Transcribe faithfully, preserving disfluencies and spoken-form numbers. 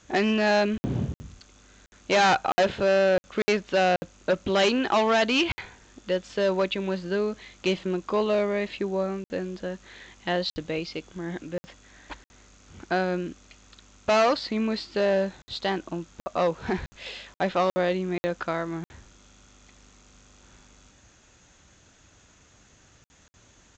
And um, yeah, I've uh, created uh, a plane already. That's uh, what you must do. Give him a color if you want, and uh, yeah, that's the basic. But um, pause. He must uh, stand on. Oh, I've already made a car.